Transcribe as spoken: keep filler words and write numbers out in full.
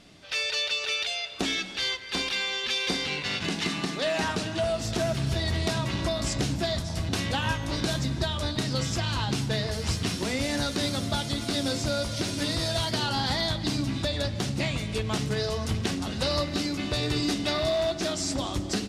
Such a bit, I gotta have you, baby. Can't get my thrill. I love you, baby. You know just what to